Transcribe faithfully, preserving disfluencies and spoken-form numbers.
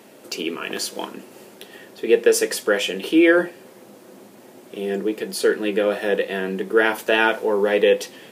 t minus one. So we get this expression here, and we could certainly go ahead and graph that or write it